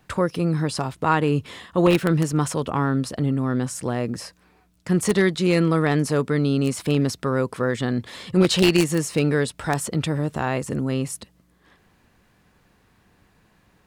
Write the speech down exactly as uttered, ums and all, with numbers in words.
torquing her soft body away from his muscled arms and enormous legs. Consider Gian Lorenzo Bernini's famous Baroque version, in which Hades's fingers press into her thighs and waist.